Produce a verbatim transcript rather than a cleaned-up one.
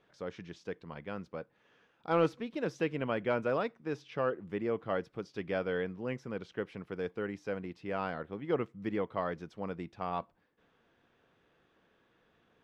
so I should just stick to my guns. But I don't know, speaking of sticking to my guns, I like this chart Video Cards puts together, and links in the description for their thirty seventy Ti article. If you go to Video Cards, it's one of the top